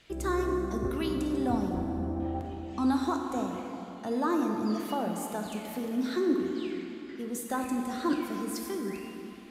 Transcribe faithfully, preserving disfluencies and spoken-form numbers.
Every time a greedy lion. On a hot day, a lion in the forest started feeling hungry. He was starting to hunt for his food.